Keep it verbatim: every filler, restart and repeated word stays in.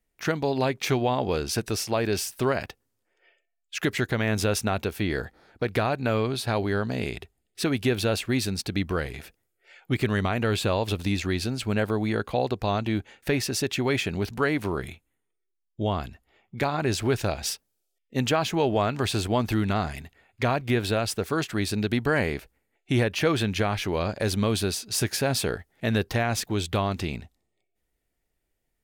tremble like chihuahuas at the slightest threat. Scripture commands us not to fear, but God knows how we are made, so He gives us reasons to be brave. We can remind ourselves of these reasons whenever we are called upon to face a situation with bravery. one. God is with us. In Joshua one, verses one through nine, God gives us the first reason to be brave. He had chosen Joshua as Moses' successor, and the task was daunting.